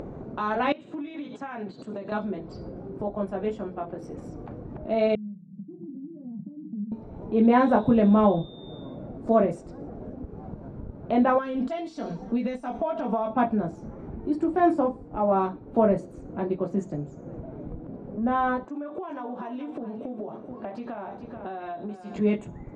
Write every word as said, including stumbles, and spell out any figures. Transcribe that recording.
are rightfully returned to the government for conservation purposes. Eh, imeanza kule Mau Forest. And our intention, with the support of our partners, is to fence off our forests and ecosystems. Na tumekuwa na uhalifu mkubwa katika uh, misitu yetu.